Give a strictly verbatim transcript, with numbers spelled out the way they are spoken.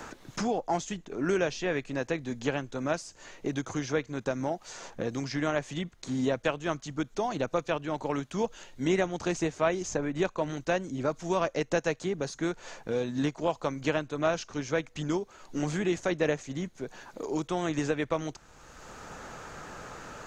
pour ensuite le lâcher avec une attaque de Geraint Thomas et de Kruijswijk notamment. Euh, donc Julien Alaphilippe qui a perdu un petit peu de temps, il n'a pas perdu encore le tour, mais il a montré ses failles. Ça veut dire qu'en montagne il va pouvoir être attaqué parce que euh, les coureurs comme Geraint Thomas, Kruijswijk, Pinot ont vu les failles d'Alaphilippe, autant il les avait pas montrées.